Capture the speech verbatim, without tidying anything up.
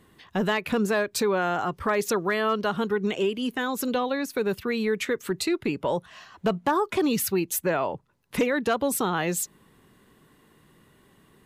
Uh, that comes out to a, a price around one hundred eighty thousand dollars for the three-year trip for two people. The balcony suites, though, they are double size.